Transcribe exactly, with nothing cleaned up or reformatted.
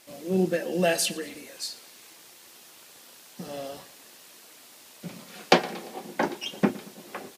a little bit less radius. Uh,